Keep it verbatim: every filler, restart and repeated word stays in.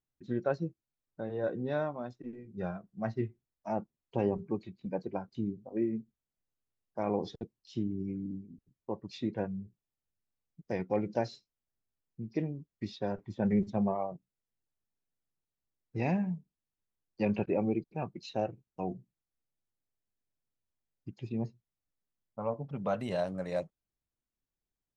cerita sih kayaknya masih ya masih ada yang perlu ditingkatin lagi. Tapi kalau segi produksi dan apa ya, kualitas mungkin bisa disandingin sama ya yang dari Amerika Pixar tahu itu sih mas. Kalau aku pribadi ya ngelihat